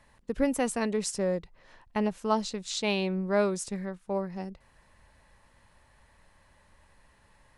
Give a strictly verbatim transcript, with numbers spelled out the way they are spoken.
The princess understood, and a flush of shame rose to her forehead.